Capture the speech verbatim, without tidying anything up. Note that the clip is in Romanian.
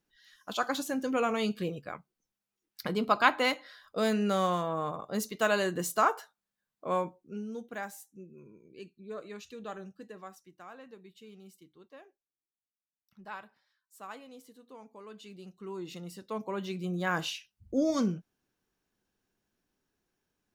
Așa că așa se întâmplă la noi în clinică. Din păcate, în, în spitalele de stat, nu prea, eu, eu știu doar în câteva spitale, de obicei în institute, dar să ai în Institutul Oncologic din Cluj, în Institutul Oncologic din Iași, un